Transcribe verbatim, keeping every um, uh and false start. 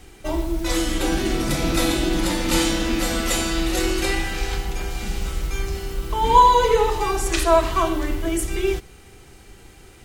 All your horses are hungry, please feed